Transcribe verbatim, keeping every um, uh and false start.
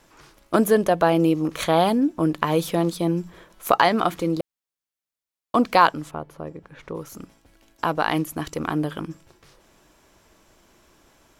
und sind dabei neben Krähen und Eichhörnchen vor allem auf den und Gartenfahrzeuge gestoßen, aber eins nach dem anderen.